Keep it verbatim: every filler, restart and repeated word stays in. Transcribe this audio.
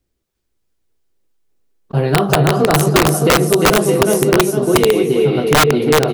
あれ、なんか、なんかすごいステージとかすごいすごいすごい、なんかテレビで見た